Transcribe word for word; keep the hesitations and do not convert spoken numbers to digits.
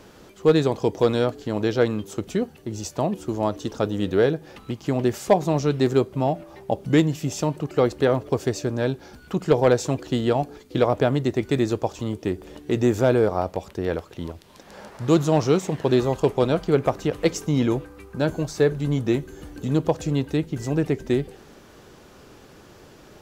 soit des entrepreneurs qui ont déjà une structure existante, souvent à titre individuel, mais qui ont des forts enjeux de développement en bénéficiant de toute leur expérience professionnelle, toute leur relation client qui leur a permis de détecter des opportunités et des valeurs à apporter à leurs clients. D'autres enjeux sont pour des entrepreneurs qui veulent partir ex nihilo d'un concept, d'une idée, d'une opportunité qu'ils ont détectée